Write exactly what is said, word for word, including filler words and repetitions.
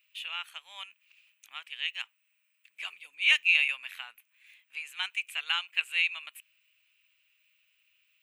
שואה האחרון, אמרתי, רגע, גם יומי יגיע יום אחד, והזמנתי צלם כזה עם המצלמה.